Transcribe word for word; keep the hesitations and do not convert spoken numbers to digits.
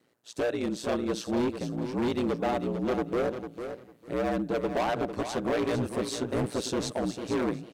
studying some this week and was reading about it a little bit, and uh, the Bible puts a great emphasis, emphasis on hearing.